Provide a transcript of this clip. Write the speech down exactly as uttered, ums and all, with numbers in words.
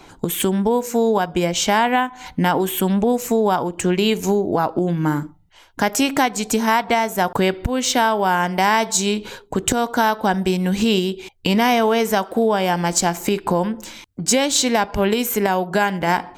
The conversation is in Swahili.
usumbufu wa biashara na usumbufu wa utulivu wa umma. Katika jitihada za kuepusha waandaaji kutoka kwa mbinu hii inayoweza kuwa ya machafiko, jeshi la polisi la Uganda